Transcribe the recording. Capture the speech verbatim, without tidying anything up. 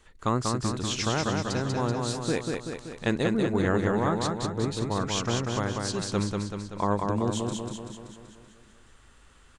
Constantine is traveling ten miles thick, and everywhere the rocks at the base of our stratified system are of the most